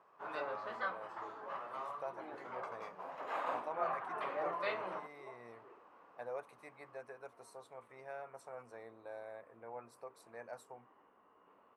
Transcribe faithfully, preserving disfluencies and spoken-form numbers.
بتاعتك وقيمتها ايه. فطبعا اكيد في ادوات كتير جدا تقدر تستثمر فيها، مثلا زي اللي هو الستوكس اللي هي الاسهم،